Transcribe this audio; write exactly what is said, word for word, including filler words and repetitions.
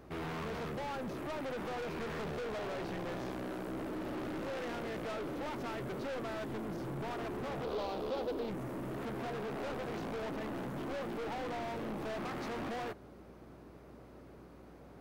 There's a fine, splendid advertisement for Bilbo Racing this. Really having a go, flat out, the two Americans, riding a perfect line, perfectly competitive, perfectly sporting. Sports will hold on for maximum point.